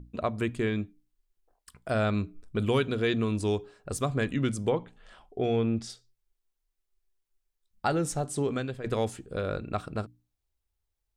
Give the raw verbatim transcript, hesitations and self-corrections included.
abwickeln, ähm, mit Leuten reden und so. Das macht mir halt übelst Bock. Und alles hat so im Endeffekt darauf äh, nach, nach